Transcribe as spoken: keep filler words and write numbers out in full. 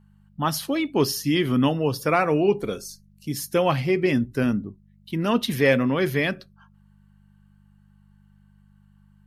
Mas foi impossível não mostrar outras que estão arrebentando, que não tiveram no evento.